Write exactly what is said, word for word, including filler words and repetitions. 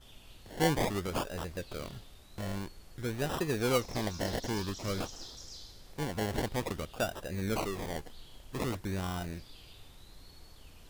Think through this as a vessel. And the vestige is a little troublesome too because, you know, they were supposed to go first, and the little, this was beyond